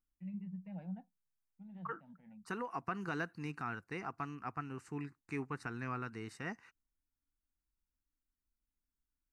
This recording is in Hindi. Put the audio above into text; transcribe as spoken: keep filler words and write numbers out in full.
ट्रेनिंग दे सकते हैं भाई उन्हें, क्यों नहीं दे और सकते हम ट्रेनिंग। चलो अपन गलत नहीं करते, अपन अपन उसूल के ऊपर चलने वाला देश है।